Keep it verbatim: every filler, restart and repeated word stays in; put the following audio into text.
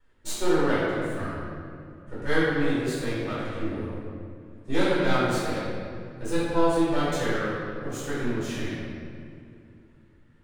stood erect and firm, prepared to meet his fate like a hero. The other bowed his head, as if palsied by terror or stricken with shame.